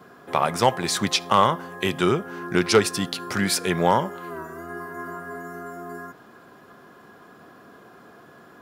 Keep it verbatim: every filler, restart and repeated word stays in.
Par exemple, les switches un et deux, le joystick plus et moins,